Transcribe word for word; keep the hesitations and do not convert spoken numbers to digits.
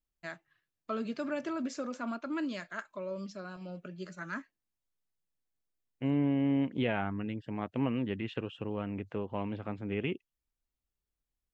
Ya. Kalau gitu berarti lebih seru sama temen ya, Kak, kalau misalnya mau pergi ke sana? Hmm, ya mending sama temen jadi seru-seruan gitu. Kalau misalkan sendiri,